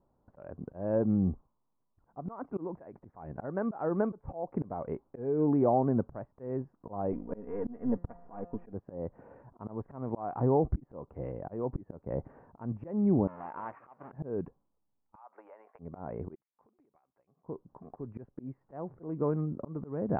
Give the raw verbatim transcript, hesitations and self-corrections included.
Sorry, um, I've not actually looked at XDefiant. I remember, I remember talking about it early on in the press days, like in, in the press cycle, should I say? And I was kind of like, I hope it's okay. I hope it's okay. And genuinely, I haven't heard hardly anything about it, which could be a bad thing. Could, could just be stealthily going under the radar.